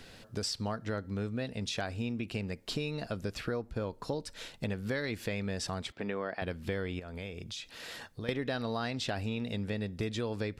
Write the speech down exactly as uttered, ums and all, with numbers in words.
the smart drug movement, and Shaheen became the king of the thrill pill cult and a very famous entrepreneur at a very young age. Later down the line, Shaheen invented digital vapor